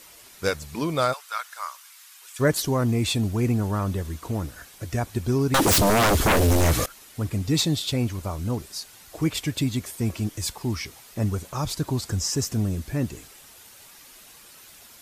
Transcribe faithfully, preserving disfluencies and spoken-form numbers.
That's Blue Nile dot com. Threats to our nation waiting around every corner. Adaptability is more important than ever. When conditions change without notice, quick strategic thinking is crucial. And with obstacles consistently impending,